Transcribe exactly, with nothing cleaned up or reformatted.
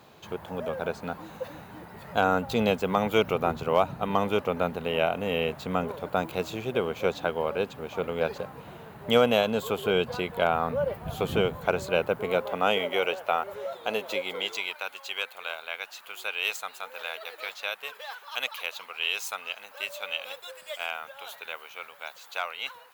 통도 가르스나 아 직내제 망조 조단 지로와 망조 조단들이야 네 지만 독단 개치시대 보셔 차고래 보셔로야지 니원에 네 소소 지가 소소 가르스라 답이가 도나 연결했다 아니 지기 미지기 다들 집에 돌아 내가 치투사를 삼산들에 겹쳐야 돼 아니 개심을 삼네 아니 대천에 아니 아 도스들에 보셔로가 자리